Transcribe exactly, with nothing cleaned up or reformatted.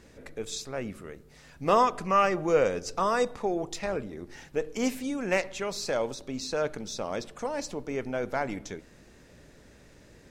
of slavery. Mark my words, I, Paul, tell you that if you let yourselves be circumcised, Christ will be of no value to you.